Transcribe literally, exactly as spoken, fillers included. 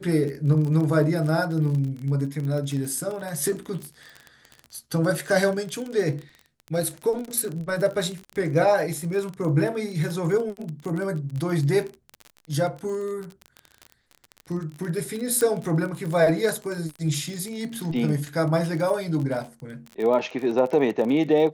não, não varia nada numa determinada direção, né? Sempre que, então vai ficar realmente um D. Mas como você- vai dar para a gente pegar esse mesmo problema e resolver um problema dois D já por, por, por definição, um problema que varia as coisas em X e em Y também, Sim, ficar mais legal ainda o gráfico, né? eu acho que exatamente. A minha ideia